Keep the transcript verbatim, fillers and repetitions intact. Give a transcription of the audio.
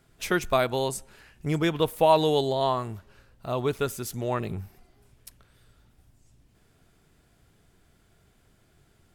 church Bibles, and you'll be able to follow along uh, with us this morning.